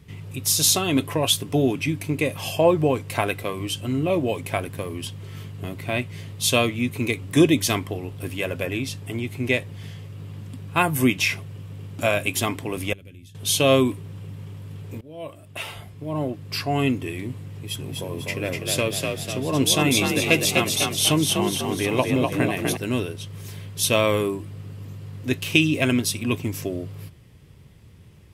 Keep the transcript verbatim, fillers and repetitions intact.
It's the same across the board. You can get high white calicos and low white calicos. Okay, so you can get good example of yellow bellies and you can get average uh, example of yellow bellies. So what what I'll try and do is little guy chill out. So, so, so what I'm saying is the head stamps sometimes will be a lot more pronounced than others. So the key elements that you're looking for